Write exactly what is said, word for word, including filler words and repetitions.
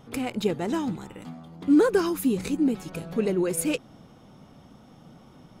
جبل عمر. نضع في خدمتك كل الوسائل